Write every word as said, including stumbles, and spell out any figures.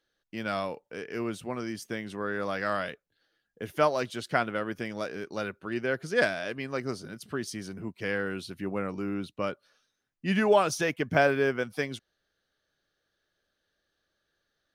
you know, it, it was one of these things where you're like, all right, it felt like just kind of everything let it, let it breathe there. Cause yeah, I mean, like, listen, it's preseason. Who cares if you win or lose, but you do want to stay competitive and things